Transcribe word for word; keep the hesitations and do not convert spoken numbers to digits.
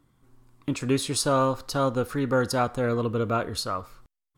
Introduce yourself, tell the free birds out there a little bit about yourself.